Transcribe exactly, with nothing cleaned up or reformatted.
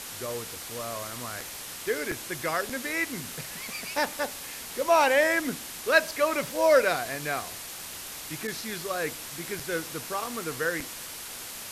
go with the flow. And I'm like, dude, it's the Garden of Eden. Come on, AIM. Let's go to Florida. And no, because she's like, because the, the problem with a very